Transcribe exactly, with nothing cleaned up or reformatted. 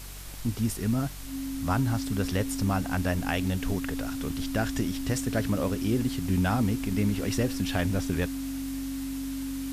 Und die ist immer: Wann hast du das letzte Mal an deinen eigenen Tod gedacht? Und ich dachte, ich teste gleich mal eure eheliche Dynamik, indem ich euch selbst entscheiden lasse, wer